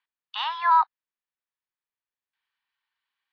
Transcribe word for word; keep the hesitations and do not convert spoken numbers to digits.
栄養。